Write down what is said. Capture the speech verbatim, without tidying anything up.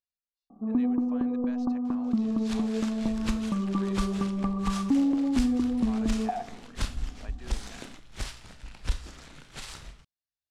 and they would find the best technology and create a product category by doing that.